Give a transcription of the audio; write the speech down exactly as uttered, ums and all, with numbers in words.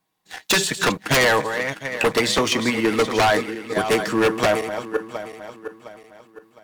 just to compare what their social media look like, what their career platform.